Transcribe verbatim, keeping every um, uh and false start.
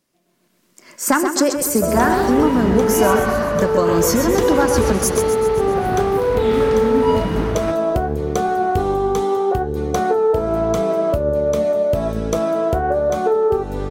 Само че сега имаме лукса да балансираме това си представление.